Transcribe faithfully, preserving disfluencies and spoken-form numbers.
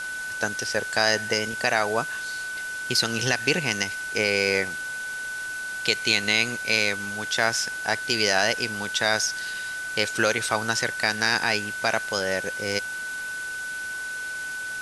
bastante cerca de, de Nicaragua, y son Islas Vírgenes, eh, que tienen eh, muchas actividades y muchas eh, flora y fauna cercana ahí para poder eh,